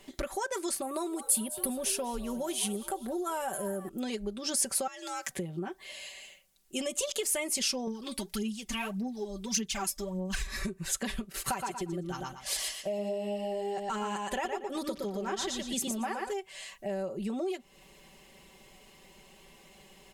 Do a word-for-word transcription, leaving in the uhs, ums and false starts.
Приходив в основному тіп, тому що його жінка була, ну, якби дуже сексуально активна. І не тільки в сенсі, що, ну, тобто, її треба було дуже часто, скажімо, в хаті підмітати. Е, а треба, ну, тобто, в наші якісь моменти йому як